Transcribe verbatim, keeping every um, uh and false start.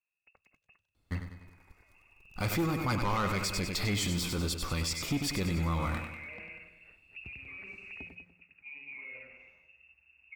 I feel like my bar of expectations for this place keeps getting lower.